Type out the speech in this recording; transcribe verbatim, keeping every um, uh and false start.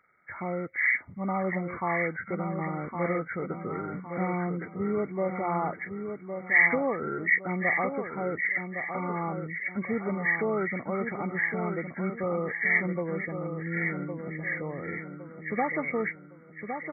church when I was in college getting my literature degree, and we would look at we would look at stories and the archetypes and the um included in the stories in order to understand the deeper symbolism and meaning in the story. So that's the first. So that's the